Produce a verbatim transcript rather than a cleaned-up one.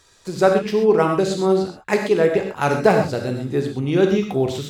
تہٕ زدٕ چھُ راؤنڈس منٛز اکہِ لٹہِ اردہ زدن ہٕنٛدِس بُنیٲدی کورسس